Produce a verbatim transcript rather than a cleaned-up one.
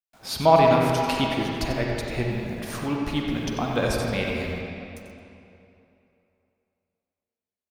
Smart enough to keep his intellect hidden and fool people into underestimating him.